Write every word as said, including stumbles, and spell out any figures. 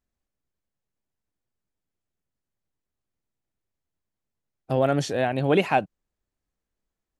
هو انا مش يعني، هو ليه حد؟